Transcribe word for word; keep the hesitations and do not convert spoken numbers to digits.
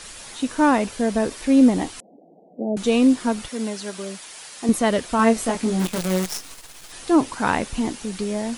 She cried for about three minutes, while Jane hugged her miserably and said at five-second intervals, "Don't cry, Panther dear.